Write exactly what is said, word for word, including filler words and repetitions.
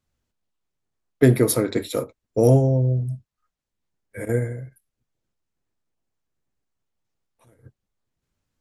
勉強されてきた。おー、ええ、